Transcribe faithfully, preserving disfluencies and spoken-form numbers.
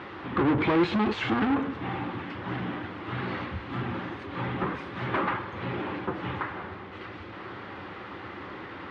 the replacements through.